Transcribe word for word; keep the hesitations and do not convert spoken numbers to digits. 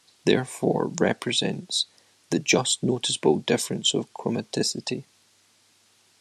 Therefore represents the just noticeable difference of chromaticity.